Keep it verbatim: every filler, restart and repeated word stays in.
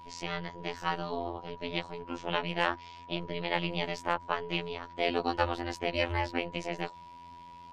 se han dejado el pellejo, incluso la vida, en primera línea de esta pandemia. Te lo contamos en este viernes veintiséis de junio.